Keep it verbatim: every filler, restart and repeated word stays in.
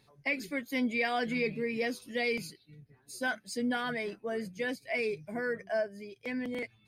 Experts in geology agree yesterday's tsunami was just a herd of the imminent